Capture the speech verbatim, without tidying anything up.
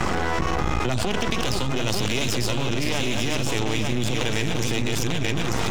La fuerte picazón de la psoriasis podría aliviarse o incluso prevenirse en este veneno.